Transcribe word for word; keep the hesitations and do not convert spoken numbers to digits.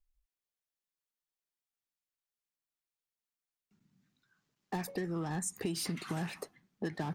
After the last patient left, the doctor